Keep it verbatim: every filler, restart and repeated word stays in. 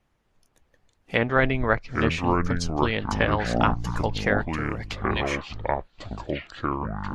Handwriting recognition Handwriting principally entails optical character recognition. Optical character